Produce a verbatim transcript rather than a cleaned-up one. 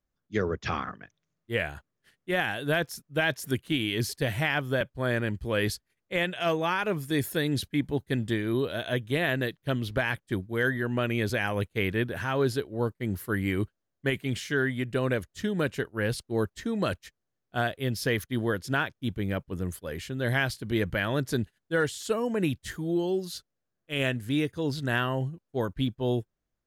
your retirement. Yeah. Yeah, that's that's the key, is to have that plan in place. And a lot of the things people can do, uh, again, it comes back to where your money is allocated. How is it working for you? Making sure you don't have too much at risk or too much uh, in safety where it's not keeping up with inflation. There has to be a balance. And there are so many tools and vehicles now for people